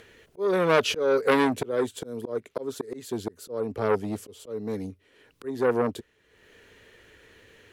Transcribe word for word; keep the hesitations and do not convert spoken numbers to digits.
Well, in a nutshell, and in today's terms, like obviously Easter is an exciting part of the year for so many, brings everyone to